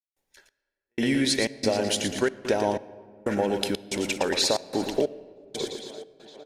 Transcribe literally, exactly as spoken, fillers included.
They use enzymes to break down molecules which are recycled or